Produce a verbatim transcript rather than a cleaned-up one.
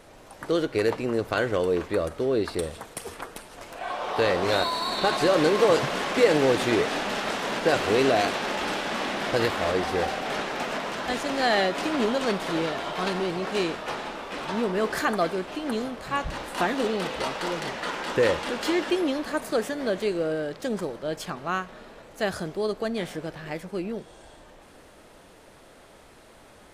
都是给的丁宁反手位比较多一些。对，你看他只要能够变过去，再回来，他就好一些。但现在丁宁的问题，黄领队，你可以，你有没有看到，就是丁宁他反手用的比较多是吧？对，就其实丁宁他侧身的这个正手的抢拉，在很多的关键时刻他还是会用。